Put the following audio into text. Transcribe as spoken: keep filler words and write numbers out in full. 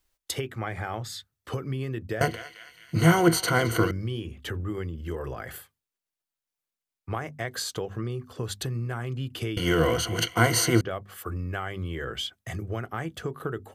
take my house, put me into debt. Now it's time for me to ruin your life. My ex stole from me close to ninety K euros, which I saved up for nine years. And when I took her to court,